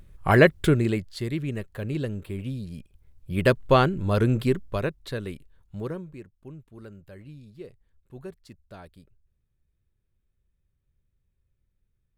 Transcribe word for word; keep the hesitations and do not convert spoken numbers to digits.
அளற்றுநிலைச் செறிவினக் கணிலங்கெழீஇ இடப்பான் மருங்கிற் பரற்றலை முரம்பிற் புன்புலந் தழீஇய புகற்சித்தாகி